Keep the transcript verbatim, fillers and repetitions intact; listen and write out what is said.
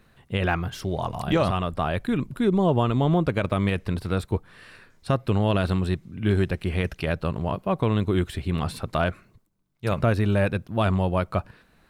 elämän suolaa, ja sanotaan. Ja kyllä, kyllä mä oon vaan, mä oon monta kertaa miettinyt tätä, kun sattunut olemaan semmoisia lyhyitäkin hetkiä, että on vaikka ollut niin kuin yksi himassa tai, tai silleen, että vaimo on vaikka